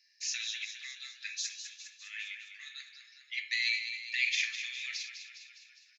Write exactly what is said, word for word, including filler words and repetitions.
selling a product and so buying a product, eBay takes your dollars.